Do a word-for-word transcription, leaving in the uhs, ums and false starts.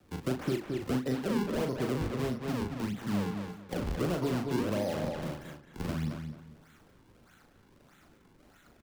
And, and, and, and every part of it, we're not going through it all.